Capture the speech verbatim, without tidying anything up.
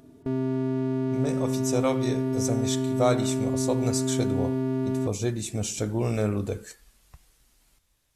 My, oficerowie, zamieszkiwaliśmy osobne skrzydło i tworzyliśmy szczególny ludek.